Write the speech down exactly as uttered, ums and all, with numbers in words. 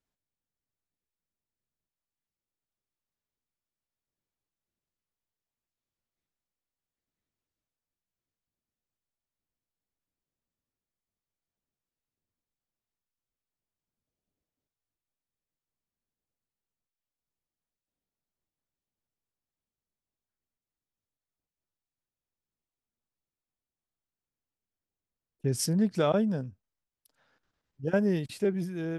Kesinlikle aynen. Yani işte biz e,